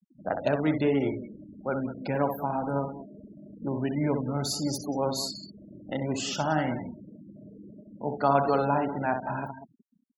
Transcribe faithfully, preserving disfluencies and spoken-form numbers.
That every day when we get up, Father, you renew your mercies to us and you shine, oh God, your light in our path.